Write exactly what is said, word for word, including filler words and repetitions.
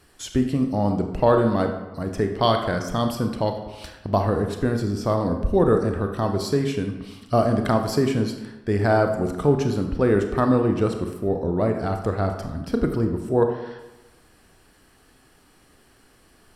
Speaking on the Pardon My, My Take podcast, Thompson talked about her experience as a silent reporter and her conversation uh, and the conversations they have with coaches and players, primarily just before or right after halftime. Typically before